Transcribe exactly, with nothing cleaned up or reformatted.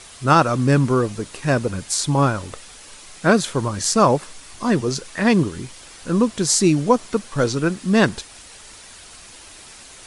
Not a member of the cabinet smiled. As for myself, I was angry and looked to see what the president meant.